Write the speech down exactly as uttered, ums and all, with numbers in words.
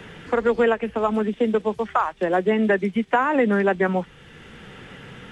proprio quella che stavamo dicendo poco fa, cioè l'agenda digitale noi l'abbiamo